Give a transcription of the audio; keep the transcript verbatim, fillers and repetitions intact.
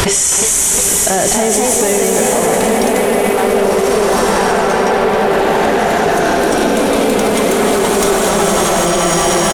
This uh, tablespoon